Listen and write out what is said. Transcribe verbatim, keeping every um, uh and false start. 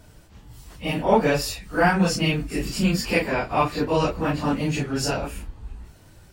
In August, Graham was named the team's kicker after Bullock went on injured reserve.